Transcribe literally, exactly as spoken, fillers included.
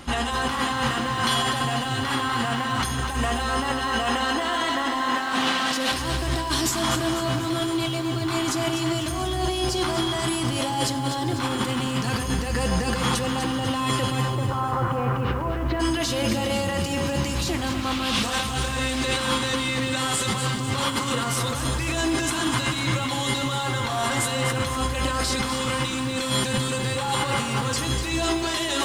चंद्रशेखरे रति प्रतीक्षणं मम